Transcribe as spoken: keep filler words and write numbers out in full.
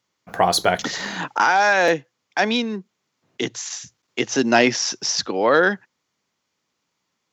prospect? I I mean, it's it's a nice score.